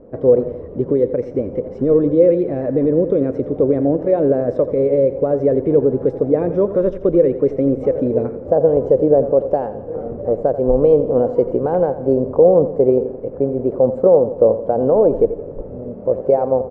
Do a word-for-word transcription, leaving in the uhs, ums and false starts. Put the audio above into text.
di cui è il Presidente. Signor Olivieri, eh, benvenuto innanzitutto qui a Montreal, so che è quasi all'epilogo di questo viaggio, cosa ci può dire di questa iniziativa? È stata un'iniziativa importante, sono stati momenti, una settimana di incontri e quindi di confronto tra noi che portiamo